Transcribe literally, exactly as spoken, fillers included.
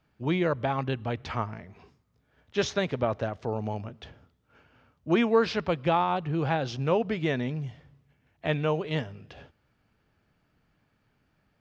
we are bounded by time. Just think about that for a moment. We worship a God who has no beginning and no end.